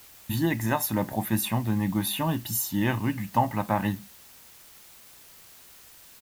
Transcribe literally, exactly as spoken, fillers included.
Vie exerce la profession de négociant épicier rue du Temple à Paris.